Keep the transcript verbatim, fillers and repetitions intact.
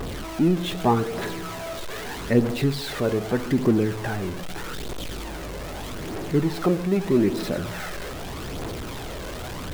Each path exists for a particular time. It is complete in itself.